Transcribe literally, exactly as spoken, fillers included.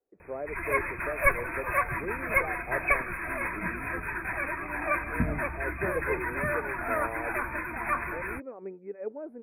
Try to stay professional, but bringing that up on T V, and I sort of believe in it, and even, I mean, you know, it wasn't